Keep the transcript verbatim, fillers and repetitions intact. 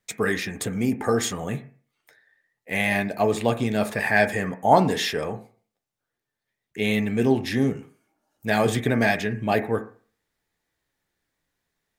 inspiration to me personally. And I was lucky enough to have him on this show in middle June. Now, as you can imagine, Mike worked